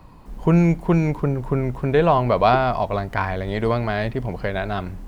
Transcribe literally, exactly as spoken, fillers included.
คุณคุณคุณคุณคุณได้ลองแบบว่าออกกำลังกายอะไรอย่างงี้ดูบ้างไหมที่ผมเคยแนะนำ